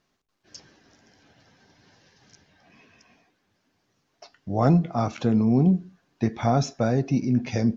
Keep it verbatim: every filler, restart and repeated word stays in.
One afternoon they pass by the encampment.